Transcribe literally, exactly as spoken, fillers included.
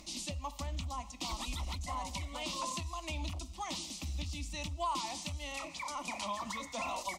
She said my friends like to call me Daddy Lane. I said my name is the Prince. Then she said why? I said man, I don't know, I'm just a hell of